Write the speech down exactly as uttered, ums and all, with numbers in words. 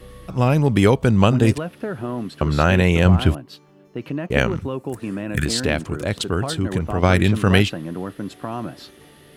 Line will be open Monday from nine A M to five P M It is staffed with experts who can provide information